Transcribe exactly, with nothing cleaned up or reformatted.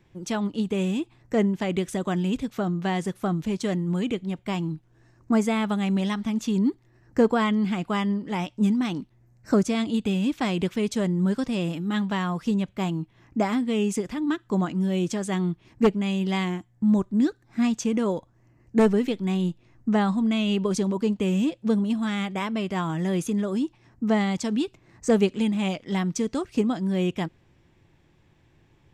Trong y tế, cần phải được Sở Quản lý Thực phẩm và Dược phẩm phê chuẩn mới được nhập cảnh. Ngoài ra, vào ngày mười lăm tháng chín, cơ quan hải quan lại nhấn mạnh khẩu trang y tế phải được phê chuẩn mới có thể mang vào khi nhập cảnh, đã gây sự thắc mắc của mọi người cho rằng việc này là một nước hai chế độ. Đối với việc này, vào hôm nay, Bộ trưởng Bộ Kinh tế Vương Mỹ Hoa đã bày tỏ lời xin lỗi và cho biết do việc liên hệ làm chưa tốt khiến mọi người cảm